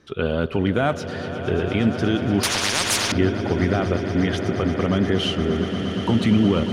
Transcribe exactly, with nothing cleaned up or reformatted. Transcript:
A atualidade entre os convidada neste Pano para Mangas continua